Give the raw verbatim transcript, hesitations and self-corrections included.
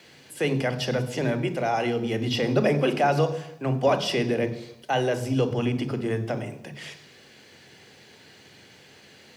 se incarcerazione arbitraria o via dicendo. Beh, in quel caso non può accedere all'asilo politico direttamente.